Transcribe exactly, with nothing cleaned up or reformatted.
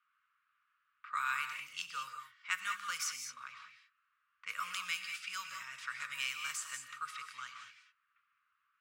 Pride and ego have no place in your life. They only make you feel bad for having a less than perfect life.